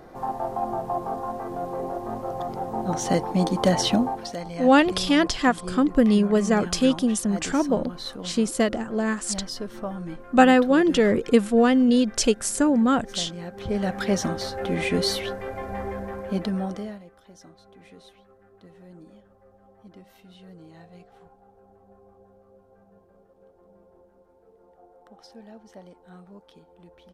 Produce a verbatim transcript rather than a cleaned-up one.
Dans cette méditation, vous allez One can't have company without taking some trouble, she said at last. But I wonder if one need take so much. Vous allez appeler la présence du je suis et demander à la présence du je suis de venir et de fusionner avec vous. Pour cela, vous allez invoquer le pilier.